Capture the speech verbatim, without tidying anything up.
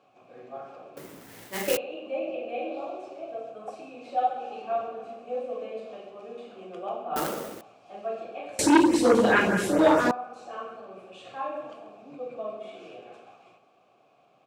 Nou kijk, ik denk in Nederland, hè, dat, dat zie ik zelf niet. Ik hou me natuurlijk heel veel bezig met productie in de landbouw. En wat je echt ziet, is dat we aan de vooravond staan van een verschuiving van hoe we produceren.